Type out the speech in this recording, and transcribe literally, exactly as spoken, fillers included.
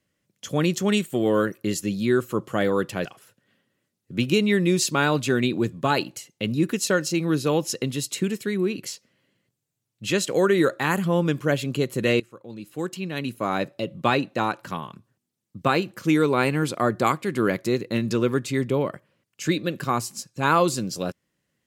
twenty twenty-four is the year for prioritizing health. Begin your new smile journey with Byte, and you could start seeing results in just two to three weeks. Just order your at-home impression kit today for only fourteen ninety-five at byte dot com. Byte clear liners are doctor-directed and delivered to your door. Treatment costs thousands less.